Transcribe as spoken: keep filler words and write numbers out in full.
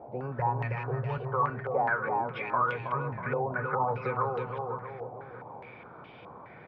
Ding dong, overturned carriage or a tree blown across the road.